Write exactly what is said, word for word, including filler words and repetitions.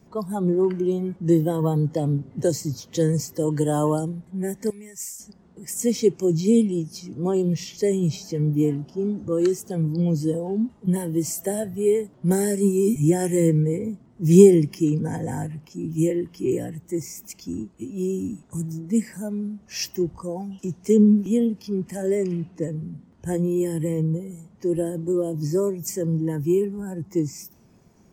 Kocham Lublin, bywałam tam dosyć często, grałam. Natomiast chcę się podzielić moim szczęściem wielkim, bo jestem w muzeum na wystawie Marii Jaremy, wielkiej malarki, wielkiej artystki i oddycham sztuką i tym wielkim talentem pani Jaremy, która była wzorcem dla wielu artystów.